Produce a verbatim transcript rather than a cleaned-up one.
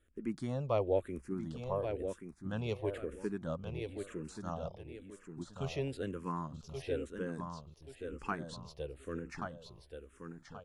They began by walking through the apartments, many of which were fitted up in Eastern style, with cushions and divans instead of beds, and pipes instead of furniture.